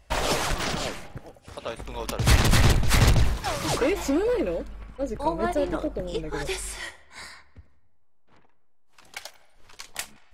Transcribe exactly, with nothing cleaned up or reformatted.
片井君が撃たれた。え、死なないの？マジか、めっちゃ当たったと思うんだけど。